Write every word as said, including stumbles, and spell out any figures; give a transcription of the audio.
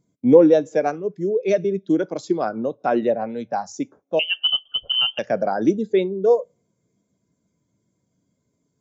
non li alzeranno più e addirittura il prossimo anno taglieranno i tassi. Cosa accadrà? Li difendo